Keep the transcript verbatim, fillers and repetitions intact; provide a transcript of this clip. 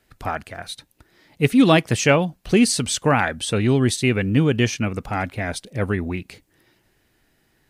podcast. If you like the show, please subscribe so you'll receive a new edition of the podcast every week.